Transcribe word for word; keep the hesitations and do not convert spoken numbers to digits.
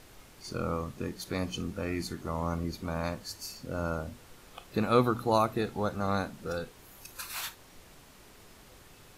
So the expansion bays are gone. He's maxed. Uh, can overclock it, whatnot, but